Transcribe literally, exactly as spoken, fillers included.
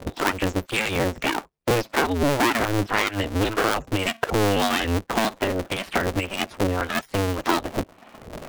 from just a few years ago. It was probably right around the time that mental health made it cool and cult therapy started making its way on that scene with all the